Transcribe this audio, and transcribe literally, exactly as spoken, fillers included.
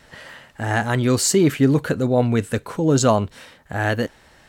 Uh, and you'll see if you look at the one with the colours on uh, that